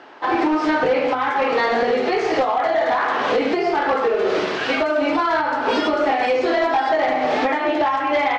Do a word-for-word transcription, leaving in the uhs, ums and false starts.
ಕೂಸ್ನ break ಮಾಡ್ಬೇಕು. ನಾನು request order ಅಲ್ಲ ರಿಕ್ವೆಸ್ಟ್ ಮಾಡ್ಕೊತಿರೋದು. ಬಿಕಾಸ್ ನಿಮ್ಮ ಇದಕ್ಕೋಸ್ಕರ ಎಷ್ಟು ಜನ ಬರ್ತಾರೆ ಮೇಡಮ್ ಹಿಂಗಾಗಿದೆ